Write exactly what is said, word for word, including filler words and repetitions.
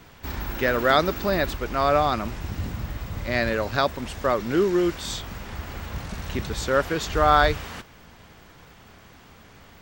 Get around the plants but not on them, and it'll help them sprout new roots, keep the surface dry,